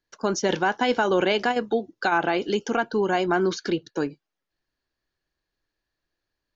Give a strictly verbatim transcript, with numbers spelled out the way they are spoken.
Konservataj valoregaj bulgaraj literaturaj manuskriptoj.